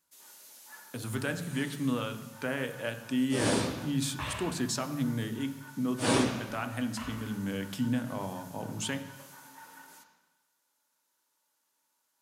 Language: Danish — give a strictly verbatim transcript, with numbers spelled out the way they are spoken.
Altså for danske virksomheder, der er det i stort set sammenhængende ikke noget problem, at der er en handelskrig mellem Kina og, og U S A.